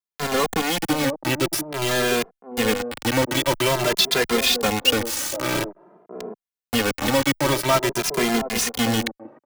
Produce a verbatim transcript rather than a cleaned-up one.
no to nigdy nie, nie, nie, nie wiem, nie mogli oglądać czegoś tam przez, nie wiem, nie mogli porozmawiać ze swoimi bliskimi,